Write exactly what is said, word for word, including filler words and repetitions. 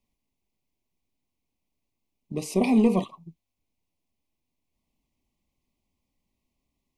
بس راح الليفر.